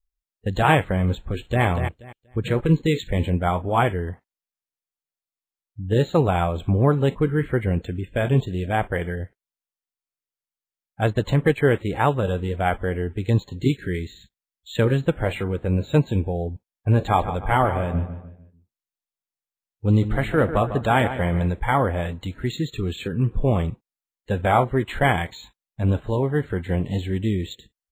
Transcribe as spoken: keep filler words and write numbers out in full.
The diaphragm is pushed down, which opens the expansion valve wider. This allows more liquid refrigerant to be fed into the evaporator. As the temperature at the outlet of the evaporator begins to decrease, so does the pressure within the sensing bulb and the top of the power head. When the pressure above the diaphragm in the power head decreases to a certain point, the valve retracts and the flow of refrigerant is reduced,